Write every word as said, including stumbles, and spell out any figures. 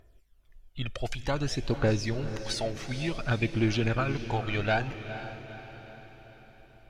Il profita de cette occasion pour s'enfuir avec le général Coriolan.